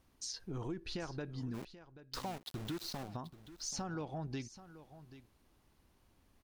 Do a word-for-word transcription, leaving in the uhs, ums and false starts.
rue Pierre Babineau, trente, deux cent vingt, Saint-Laurent-des-Gontiers.